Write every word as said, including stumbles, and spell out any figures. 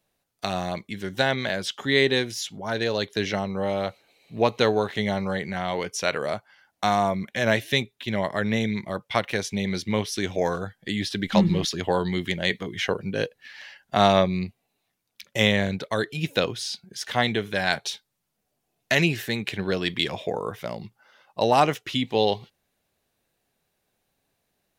um, either them as creatives, why they like the genre, what they're working on right now, et cetera. Um, and I think, you know, our name, our podcast name is Mostly Horror. It used to be called mm-hmm. Mostly Horror Movie Night, but we shortened it. Um, and our ethos is kind of that anything can really be a horror film. A lot of people